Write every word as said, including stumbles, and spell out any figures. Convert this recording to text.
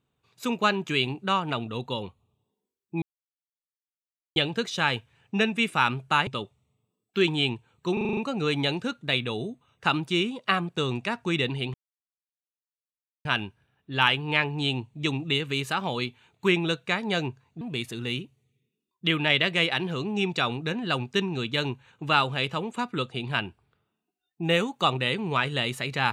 xung quanh chuyện đo nồng độ cồn. Nhận thức sai nên vi phạm tái tục. Tuy nhiên, cũng có người nhận thức đầy đủ, thậm chí am tường các quy định hiện hành, lại ngang nhiên dùng địa vị xã hội, quyền lực cá nhân bị xử lý. Điều này đã gây ảnh hưởng nghiêm trọng đến lòng tin người dân vào hệ thống pháp luật hiện hành. Nếu còn để ngoại lệ xảy ra,